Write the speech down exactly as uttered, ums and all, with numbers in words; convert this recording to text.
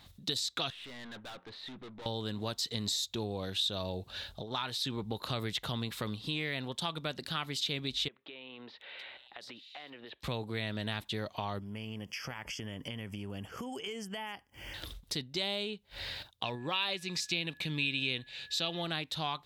discussion about the Super Bowl and what's in store. So a lot of Super Bowl coverage coming from here, and we'll talk about the conference championship games at the end of this program and after our main attraction and interview. And who is that? Today, a rising stand-up comedian, someone I talked